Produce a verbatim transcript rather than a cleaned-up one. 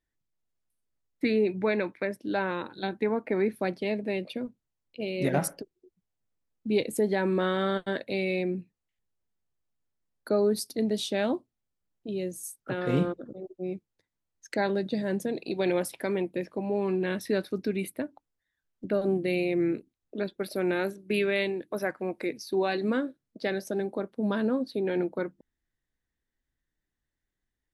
Sí, bueno, pues la, la última que vi fue ayer, de hecho. Eh, ¿Ya? estu- vi- se llama em, Ghost in the Shell y está Ok. eh, Scarlett Johansson. Y bueno, básicamente es como una ciudad futurista donde mm, las personas viven, o sea, como que su alma ya no está en un cuerpo humano, sino en un cuerpo